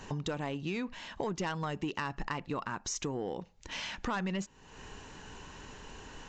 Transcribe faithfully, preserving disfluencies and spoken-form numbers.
dot a u or download the app at your app store. Prime Minister